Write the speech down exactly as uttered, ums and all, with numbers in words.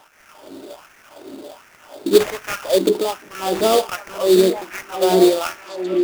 Если это классно мозгал, который я тебе говорила.